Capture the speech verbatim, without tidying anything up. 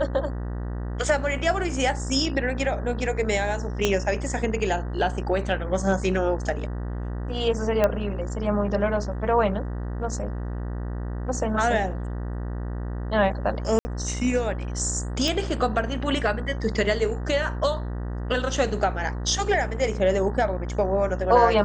O sea, moriría por obesidad sí, pero no quiero, no quiero que me hagan sufrir. O sea, ¿viste esa gente que la, la secuestran o cosas así? No me gustaría. Sí, eso sería horrible, sería muy doloroso. Pero bueno, no sé. No sé, no A sé. ver, A ver, dale. opciones. Tienes que compartir públicamente tu historial de búsqueda o el rollo de tu cámara. Yo claramente el historial de búsqueda porque me chupa huevo, no tengo nada que